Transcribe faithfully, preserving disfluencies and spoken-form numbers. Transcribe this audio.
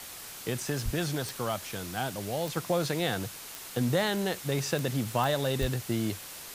It's his business corruption. That the walls are closing in. And then they said that he violated the